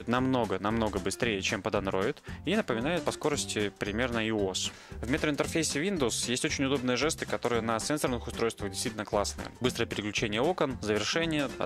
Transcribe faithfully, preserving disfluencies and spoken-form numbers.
намного, намного быстрее, чем под Android, и напоминает по скорости примерно iOS. В метроинтерфейсе Windows есть очень удобные жесты, которые на сенсорных устройствах действительно классные. Быстрое переключение окон, завершение,